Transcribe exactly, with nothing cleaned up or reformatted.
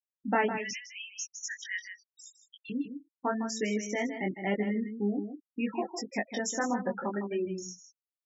by using such as Hon Sui Sen and Adeline Foo, we hope to capture some of the common names.